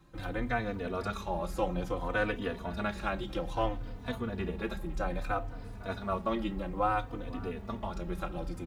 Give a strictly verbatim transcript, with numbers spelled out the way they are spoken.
ปัญหาเรื่องการเงินเดี๋ยวเราจะขอส่งในส่วนของรายละเอียดของธนาคารที่เกี่ยวข้องให้คุณอดิเรกได้ตัดสินใจนะครับแต่ทางเราต้องยืนยันว่าคุณอดิเรกต้องออกจากบริษัทเราจริงๆ